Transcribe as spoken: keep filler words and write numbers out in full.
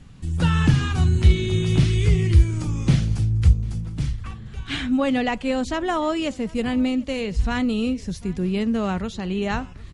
Bueno, la que os habla hoy excepcionalmente es Fanny, sustituyendo a Rosalía.